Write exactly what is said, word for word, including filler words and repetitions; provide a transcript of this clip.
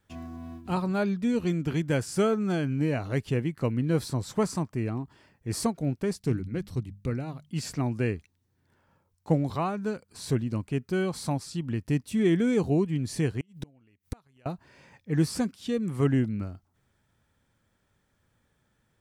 Arnaldur Indridason, né à Reykjavik en mille neuf cent soixante et un, est sans conteste le maître du polar islandais. Conrad, solide enquêteur, sensible et têtu, est le héros d'une série dont Les Parias est le cinquième volume.